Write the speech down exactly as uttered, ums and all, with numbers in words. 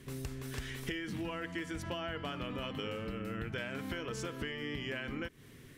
His work is inspired by none other than philosophy and